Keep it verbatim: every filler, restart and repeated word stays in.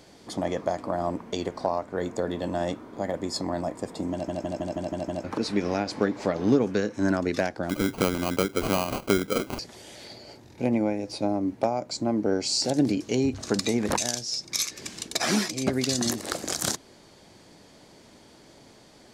So when I get back around eight o'clock or eight thirty tonight, I gotta be somewhere in like fifteen minute, minute, minute, minute, minute, minute, minute. This will be the last break for a little bit, and then I'll be back around. But anyway, it's um, box number seventy-eight for David S. Here we go, man.